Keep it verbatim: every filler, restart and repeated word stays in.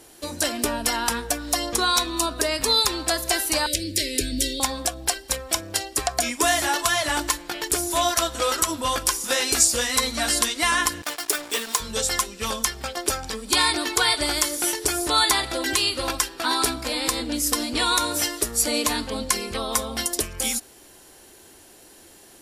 Contigo.